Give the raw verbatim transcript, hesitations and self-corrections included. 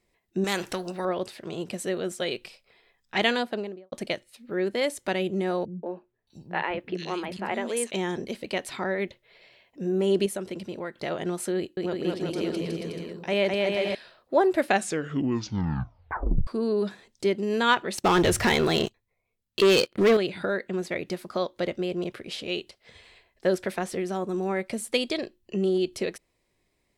meant the world for me, because it was like, I don't know if I'm going to be able to get through this, but I know that I have people on my side at least. And if it gets hard, maybe something can be worked out, and we'll see what we can do. I had, I had one professor who was who did not respond as kindly. It really hurt and was very difficult, but it made me appreciate those professors all the more, because they didn't need to